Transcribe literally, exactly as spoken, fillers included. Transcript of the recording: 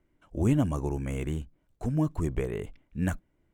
wĩna magũrũ merĩ, kũmwe kwĩ mbere na